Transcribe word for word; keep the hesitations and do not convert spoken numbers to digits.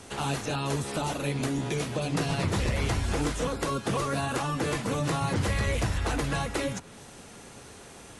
आ जाओ सारे मूड बना के, पूछो तो थोड़ा राउंड घुमा के अन्ना के